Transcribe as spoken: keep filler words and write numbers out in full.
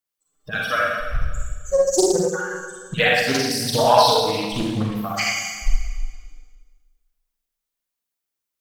That's right. Yes, this will also be two point five.